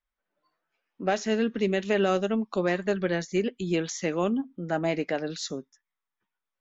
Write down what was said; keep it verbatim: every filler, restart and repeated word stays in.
Va ser el primer velòdrom cobert del Brasil i el segon d'Amèrica del Sud.